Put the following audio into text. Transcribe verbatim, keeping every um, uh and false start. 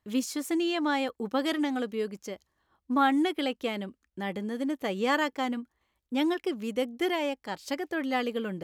വിശ്വസനീയമായ ഉപകരണങ്ങൾ ഉപയോഗിച്ച് മണ്ണ് കിളയ്ക്കാനും നടുന്നതിന് തയ്യാറാക്കാനും ഞങ്ങൾക്ക് വിദഗ്ധരായ കർഷകത്തൊഴിലാളികളുണ്ട്.